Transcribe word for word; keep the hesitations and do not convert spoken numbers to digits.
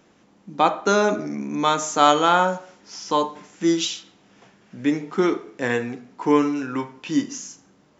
Butter Masala Saltish Beancurd and Kueh Lupis